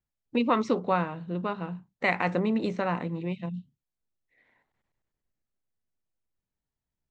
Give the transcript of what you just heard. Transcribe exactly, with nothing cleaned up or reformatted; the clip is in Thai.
มีความสุขกว่าหรือเปล่าคะแต่อาจจะไม่มีอิสระอย่างงี้ไหมคะ